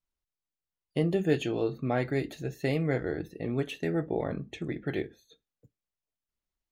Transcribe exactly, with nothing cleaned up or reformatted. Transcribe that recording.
Individuals migrate to the same rivers in which they were born to reproduce.